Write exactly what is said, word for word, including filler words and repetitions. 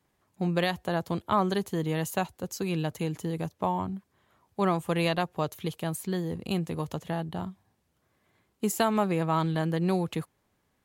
Hon berättar att hon aldrig tidigare sett ett så illa tilltygat barn och de får reda på att flickans liv inte gått att rädda. I samma veva anländer Nour till